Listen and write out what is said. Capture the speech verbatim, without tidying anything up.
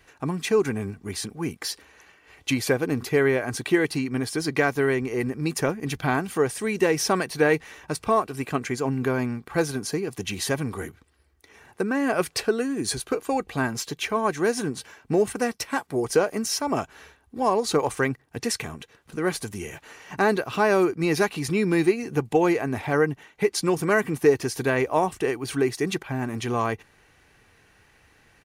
among children in recent weeks. G seven interior and security ministers are gathering in Mito in Japan for a three-day summit today as part of the country's ongoing presidency of the G seven group. The mayor of Toulouse has put forward plans to charge residents more for their tap water in summer, while also offering a discount for the rest of the year. And Hayao Miyazaki's new movie, The Boy and the Heron, hits North American theatres today after it was released in Japan in July.